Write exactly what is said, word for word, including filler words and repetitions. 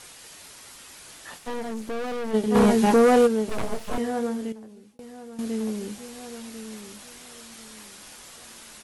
الدول فيها نهر النيل